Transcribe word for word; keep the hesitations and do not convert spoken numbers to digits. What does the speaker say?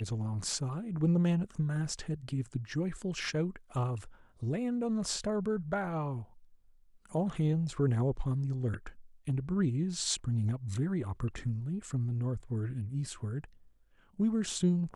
alongside when the man at the masthead gave the joyful shout of "Land on the starboard bow!" All hands were now upon the alert, and a breeze springing up very opportunely from the northward and eastward, we were soon